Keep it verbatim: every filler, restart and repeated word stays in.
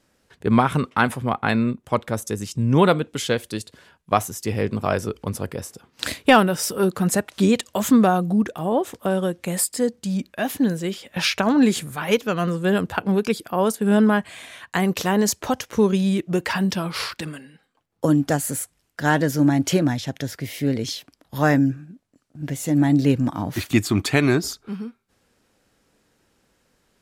Wir machen einfach mal einen Podcast, der sich nur damit beschäftigt, was ist die Heldenreise unserer Gäste. Ja, und das Konzept geht offenbar gut auf. Eure Gäste, die öffnen sich erstaunlich weit, wenn man so will, und packen wirklich aus. Wir hören mal ein kleines Potpourri bekannter Stimmen. Und das ist gerade so mein Thema. Ich habe das Gefühl, ich räume ein bisschen mein Leben auf. Ich gehe zum Tennis. Mhm.